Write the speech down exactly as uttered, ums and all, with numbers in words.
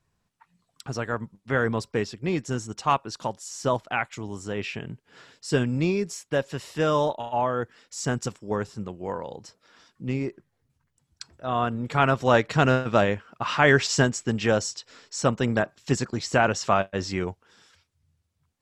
as like our very most basic needs, is the top is called self-actualization. So needs that fulfill our sense of worth in the world, need on kind of like kind of a, a higher sense than just something that physically satisfies you.